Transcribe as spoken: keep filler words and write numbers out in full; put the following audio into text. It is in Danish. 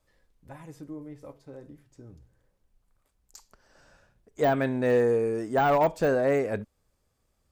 Hvad er det så, du er mest optaget af lige for tiden? Jamen, øh, jeg er jo optaget af, at